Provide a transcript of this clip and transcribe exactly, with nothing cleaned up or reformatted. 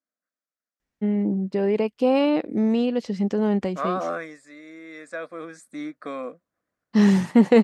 Mm, yo diré que mil ochocientos noventa y seis. Ay, sí, esa fue justico.